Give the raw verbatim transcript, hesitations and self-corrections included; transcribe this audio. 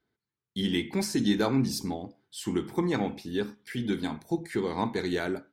Il est conseiller d'arrondissement sous le Premier Empire puis devient procureur impérial